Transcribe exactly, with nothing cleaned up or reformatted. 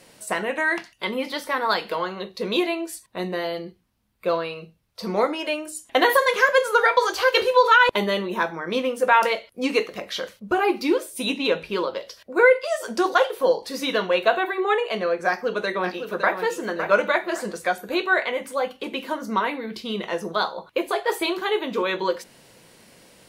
senator, and he's just kind of like going to meetings and then going to more meetings, and then something happens and the rebels attack and people die, and then we have more meetings about it. You get the picture. But I do see the appeal of it, where it is delightful to see them wake up every morning and know exactly what they're going exactly to eat for breakfast, and then they go to breakfast and discuss the paper, and it's like, it becomes my routine as well. It's like the same kind of enjoyable experience.